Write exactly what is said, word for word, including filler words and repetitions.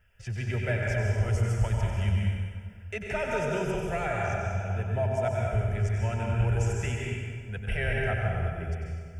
To video bets from a person's point of view, it comes as no surprise that Mark Zuckerberg has gone and bought a stake in the parent company of Facebook.